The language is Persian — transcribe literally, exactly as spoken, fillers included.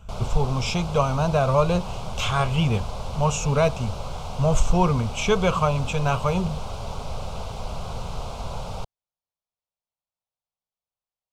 فرم و شکل دائما در حال تغییره. ما صورتی، ما فرمی، چه بخوایم چه نخواهیم